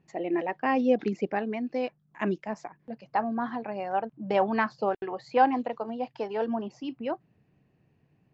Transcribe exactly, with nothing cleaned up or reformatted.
salen a la calle, principalmente a mi casa, los que estamos más alrededor de una solución, entre comillas, que dio el municipio